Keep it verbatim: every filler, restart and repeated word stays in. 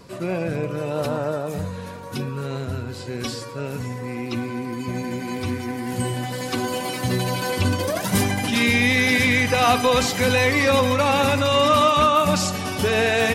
φέρα να ζεσταθεί. Κοίτα πως κλαίει ο ουρανός.